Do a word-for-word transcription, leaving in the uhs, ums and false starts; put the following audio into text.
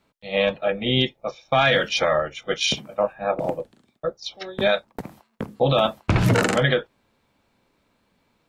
And I need a fire charge, which I don't have all the parts for yet. Hold on. I'm gonna get...